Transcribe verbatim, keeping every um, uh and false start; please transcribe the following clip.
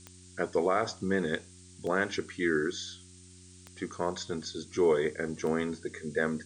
At the last minute, Blanche appears, to Constance's joy, and joins the condemned